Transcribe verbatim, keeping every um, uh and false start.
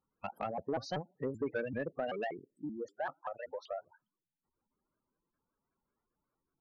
La plaza es de carácter para ley y está arrebossada.